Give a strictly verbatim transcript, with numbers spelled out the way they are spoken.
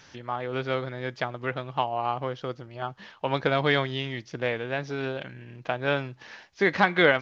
嘛，有的时候可能就讲的不是很好啊，或者说怎么样，我们可能会用英语之类的，但是嗯，反正这个看个人